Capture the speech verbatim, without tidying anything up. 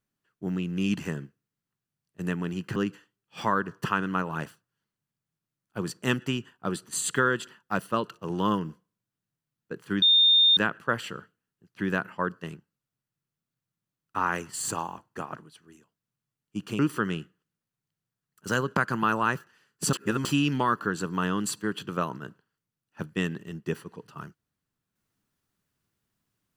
when we need him. And then when he really hard time in my life, I was empty, I was discouraged, I felt alone. But through that pressure, and through that hard thing, I saw God was real. He came through for me. As I look back on my life, some of the key markers of my own spiritual development have been in difficult times.